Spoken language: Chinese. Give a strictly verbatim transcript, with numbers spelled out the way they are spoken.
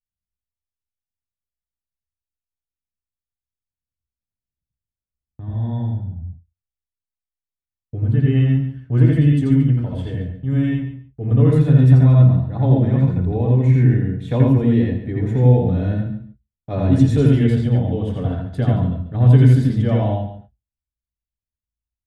哦，我们这边我这个学期只有一门考试，因为我们都是计算机相关的嘛，然后我们有很多都是小组作业，比如说我们呃一起设计一个神经网络出来这样的，然后这个事情就要